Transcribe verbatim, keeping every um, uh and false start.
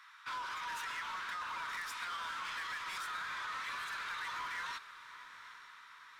donde se llevó a cabo la gesta independentista en nuestro territorio.